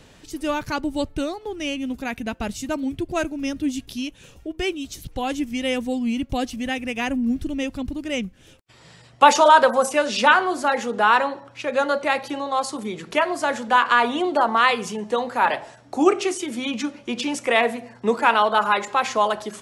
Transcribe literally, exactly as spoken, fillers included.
Eu acabo votando nele no craque da partida, muito com o argumento de que o Benítez pode vir a evoluir e pode vir a agregar muito no meio campo do Grêmio. Pacholada, vocês já nos ajudaram chegando até aqui no nosso vídeo. Quer nos ajudar ainda mais? Então, cara, curte esse vídeo e te inscreve no canal da Rádio Pachola, que